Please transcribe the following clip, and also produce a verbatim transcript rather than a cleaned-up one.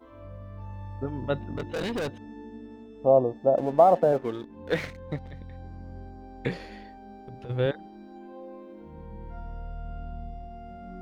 ما ت- ما تسألنيش أت- خالص، لا بعرف اكل. انت فاهم.